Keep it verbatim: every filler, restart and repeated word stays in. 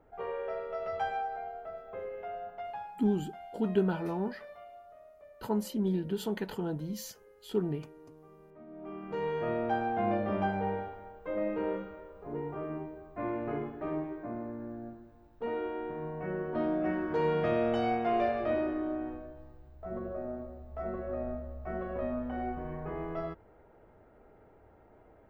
douze route de Marlanges, trente-six mille deux cent quatre-vingt-dix Saulnay.